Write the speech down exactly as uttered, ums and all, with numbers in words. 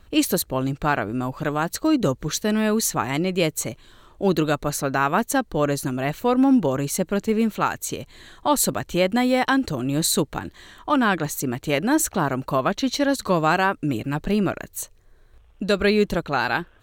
Istospolnim parovima u Hrvatskoj dopušteno je usvajanje djece. Udruga poslodavaca poreznom reformom bori se protiv inflacije. Osoba tjedna je Antonio Supan. O naglascima tjedna s Klarom Kovačić razgovara Mirna Primorac. Dobro jutro, Klara.